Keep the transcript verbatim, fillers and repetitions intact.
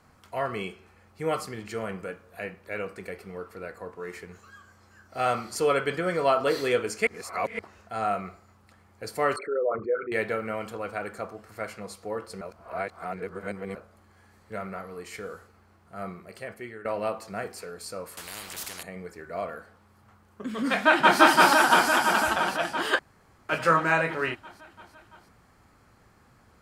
army. He wants me to join, but I, I don't think I can work for that corporation. Um, so what I've been doing a lot lately of is kick. Um, as far as career longevity, I don't know until I've had a couple professional sports. And I, you know, I'm not really sure. Um, I can't figure it all out tonight, sir. So for now, I'm just gonna hang with your daughter. A dramatic read.